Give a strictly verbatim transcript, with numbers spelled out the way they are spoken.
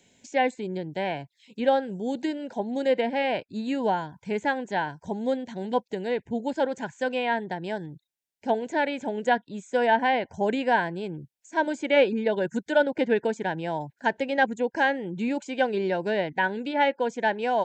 시할 수 있는데 이런 모든 검문에 대해 이유와 대상자, 검문 방법 등을 보고서로 작성해야 한다면 경찰이 정작 있어야 할 거리가 아닌 사무실의 인력을 붙들어 놓게 될 것이라며 가뜩이나 부족한 뉴욕시경 인력을 낭비할 것이라며